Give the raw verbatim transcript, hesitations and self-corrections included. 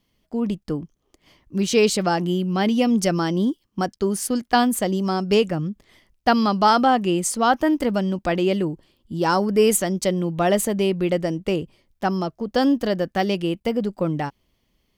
ಕೂಡಿತ್ತು. ವಿಶೇಷವಾಗಿ ಮರಿಯಮ್ ಜಮಾನಿ ಮತ್ತು ಸುಲ್ತಾನ್ ಸಲೀಮಾ ಬೇಗಂ ತಮ್ಮ ಬಾಬಾಗೆ ಸ್ವಾತಂತ್ರ್ಯವನ್ನು ಪಡೆಯಲು ಯಾವುದೇ ಸಂಚನ್ನು ಬಳಸದೆ ಬಿಡದಂತೆ ತಮ್ಮ ಕುತಂತ್ರದ ತಲೆಗೆ ತೆಗೆದುಕೊಂಡ.